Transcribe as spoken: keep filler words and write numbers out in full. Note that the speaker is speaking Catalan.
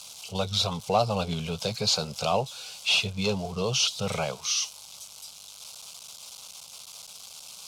l'exemplar de la Biblioteca Central Xavier Amorós de Reus.